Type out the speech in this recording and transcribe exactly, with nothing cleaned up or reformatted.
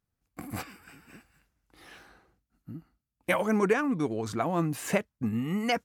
Ja, auch in modernen Büros lauern Fettnäpfe